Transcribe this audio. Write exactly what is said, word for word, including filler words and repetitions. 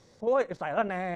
โอ้ยใส่ละแน่